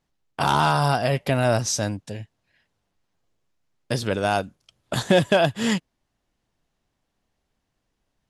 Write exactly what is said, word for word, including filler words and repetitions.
Ah, Air Canada Center. Es verdad.